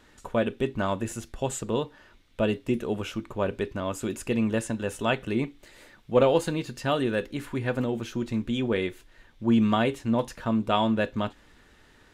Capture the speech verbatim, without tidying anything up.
quite a bit now. This is possible, but it did overshoot quite a bit now, so it's getting less and less likely. What I also need to tell you that if we have an overshooting B wave, we might not come down that much.